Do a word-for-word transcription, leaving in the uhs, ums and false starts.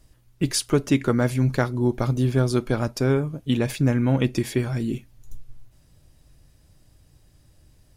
Exploité comme avion-cargo par divers opérateurs, il a finalement été ferraillé.